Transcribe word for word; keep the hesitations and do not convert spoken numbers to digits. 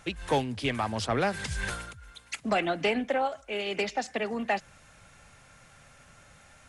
¿Y con quién vamos a hablar? Bueno, dentro eh, de estas preguntas